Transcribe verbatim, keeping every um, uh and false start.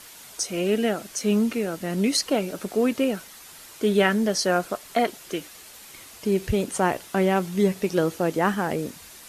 Tale og tænke og være nysgerrig og få gode idéer. Det er hjernen, der sørger for alt det. Det er pænt sejt, og jeg er virkelig glad for, at jeg har en.